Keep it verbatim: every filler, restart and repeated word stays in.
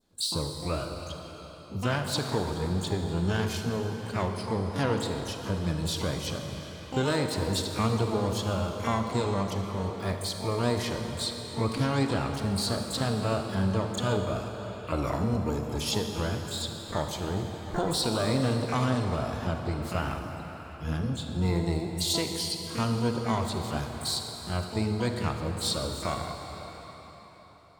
Silk Road. That's according to the National Cultural Heritage Administration. The latest underwater archaeological explorations were carried out in September and October, along with the shipwrecks, pottery, porcelain and ironware have been found, and nearly six hundred artifacts have been recovered so far.